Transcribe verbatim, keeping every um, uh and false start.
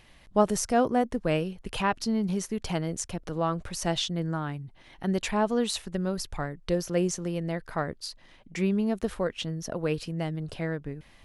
While the scout led the way, the captain and his lieutenants kept the long procession in line, and the travelers for the most part dozed lazily in their carts, dreaming of the fortunes awaiting them in Caribou.